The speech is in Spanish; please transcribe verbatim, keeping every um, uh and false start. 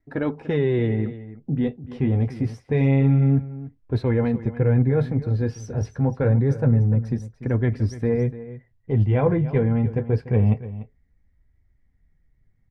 Creo que bien, que bien existen, pues obviamente creo en Dios, entonces así como creo en Dios también existe, creo que existe el diablo y que obviamente pues cree,